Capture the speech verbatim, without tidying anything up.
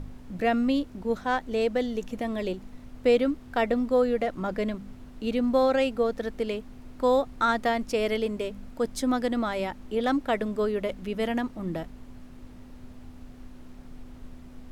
Brahmi ഗുഹാ label ലിഖിതങ്ങളിൽ പെരും കടുംഗോയുടെ മകനും ഇരുമ്പോറൈ ഗോത്രത്തിലെ കോ ആതാൻ ചേരലിന്റെ കൊച്ചുമകനുമായ ഇളം കടുംഗോയുടെ വിവരണം ഉണ്ട്.